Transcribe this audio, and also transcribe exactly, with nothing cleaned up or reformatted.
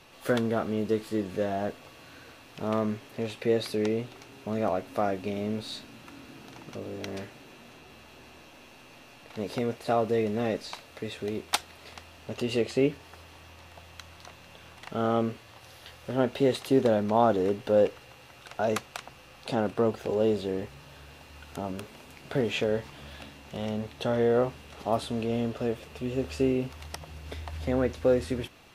Friend got me addicted to that. Um, here's P S three. Only got like five games over there. And it came with Talladega Nights. Pretty sweet. My three sixty. Um, there's my P S two that I modded, but I kind of broke the laser. Um, pretty sure. And Guitar Hero, awesome game. Played it for three sixty. Can't wait to play Super.